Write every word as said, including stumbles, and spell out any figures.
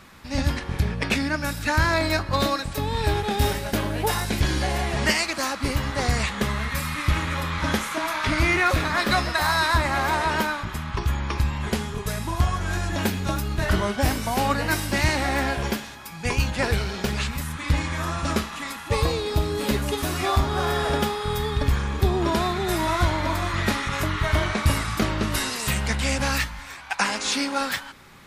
그러면 달려오는 내가 답인데 필요한 건 나야. 그걸 왜 모르는데 Baby 생각해봐 아쉬워